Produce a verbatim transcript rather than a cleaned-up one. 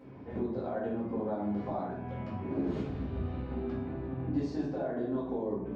to the Arduino programming part. This is the Arduino code.